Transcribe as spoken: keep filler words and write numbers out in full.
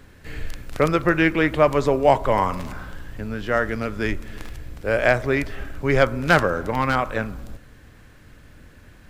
From the Purdue Glee Club as a walk-on, in the jargon of the uh, athlete, we have never gone out and